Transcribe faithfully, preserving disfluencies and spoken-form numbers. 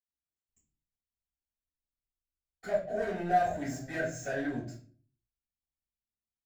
Какой нахуй Сбер салют?